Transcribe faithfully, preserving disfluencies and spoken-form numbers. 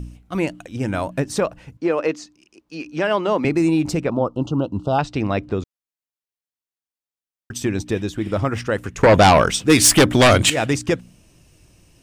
I mean, you know, so, you know, it's, you don't know, maybe they need to take it more intermittent fasting like those students did this week, the hunger strike for twelve hours. They skipped lunch. Yeah, they skipped.